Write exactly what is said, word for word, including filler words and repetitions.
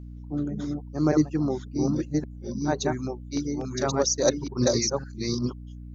nyamara ibyo umubwiye ntacyo bimubwiye cyangwa se ari kugushyira ku birenge